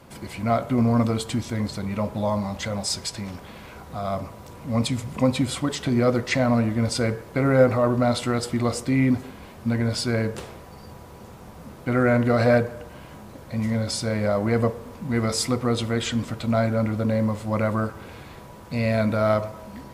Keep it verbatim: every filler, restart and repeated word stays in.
If you're not doing one of those two things, then you don't belong on channel sixteen. Um, once you've once you've switched to the other channel, you're going to say Bitterend Harbor Master S V Lustine, and they're going to say Bitterend, go ahead, and you're going to say uh, we have a we have a slip reservation for tonight under the name of whatever, and uh,